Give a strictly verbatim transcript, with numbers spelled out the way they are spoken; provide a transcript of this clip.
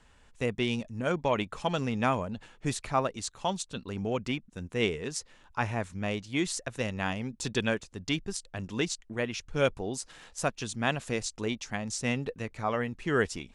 There being no body commonly known whose colour is constantly more deep than theirs, I have made use of their name to denote the deepest and least reddish purples, such as manifestly transcend their colour in purity.